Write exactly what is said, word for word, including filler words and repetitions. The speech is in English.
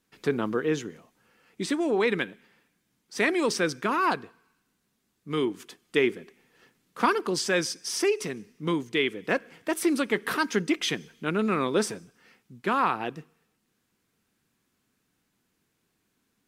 to number Israel. You say, well, wait a minute. Samuel says God moved David. Chronicles says Satan moved David. That, that seems like a contradiction. No, no, no, no, listen. God